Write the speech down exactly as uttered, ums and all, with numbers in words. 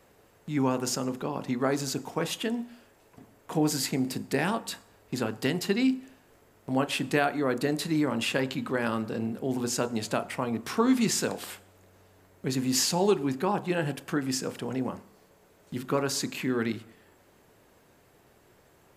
You are the Son of God. He raises a question, causes him to doubt his identity. And once you doubt your identity, you're on shaky ground, and all of a sudden you start trying to prove yourself. Whereas if you're solid with God, you don't have to prove yourself to anyone. You've got a security.